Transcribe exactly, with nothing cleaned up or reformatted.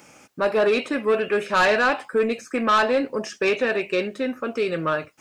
Margarete wurde durch Heirat Königsgemahlin und später Regentin von Dänemark.